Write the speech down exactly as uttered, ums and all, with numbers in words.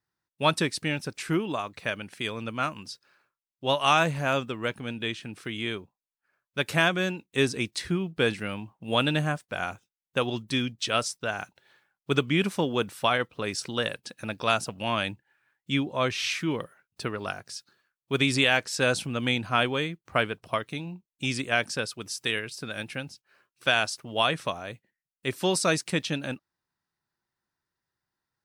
Want to experience a true log cabin feel in the mountains? Well, I have the recommendation for you. The cabin is a two-bedroom, one-and-a-half bath that will do just that. With a beautiful wood fireplace lit and a glass of wine, you are sure to relax. With easy access from the main highway, private parking, easy access with stairs to the entrance, fast Wi-Fi, a full-size kitchen, and